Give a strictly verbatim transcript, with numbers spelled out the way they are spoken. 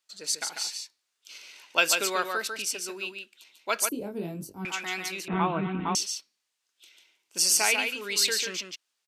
to discuss. Let's, Let's go to our first piece of the week. What's the evidence on, on trans youth policies? The Society for Research and